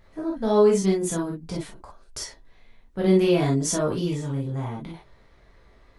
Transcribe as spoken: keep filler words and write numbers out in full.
Philip had always been so difficult, but in the end so easily led.